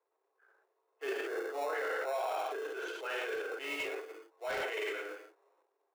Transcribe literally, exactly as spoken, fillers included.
Is the Victoria Cross is displayed at the B in Whitehaven